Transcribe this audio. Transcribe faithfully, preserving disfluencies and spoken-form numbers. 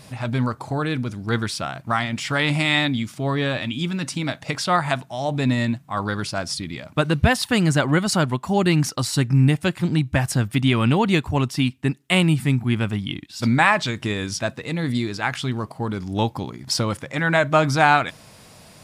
have been recorded with Riverside. Ryan Trahan, Euphoria, and even the team at Pixar have all been in our Riverside studio. But the best thing is that Riverside recordings are significantly better video and audio quality than anything we've ever used. The magic is that the interview is actually recorded locally. So if the internet bugs out,